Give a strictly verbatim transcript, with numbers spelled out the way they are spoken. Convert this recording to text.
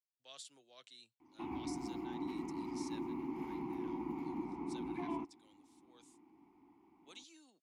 Boston, Milwaukee. Uh, Boston's at ninety-eight to eighty-seven right now. Seven and a half left to go in the fourth. What do you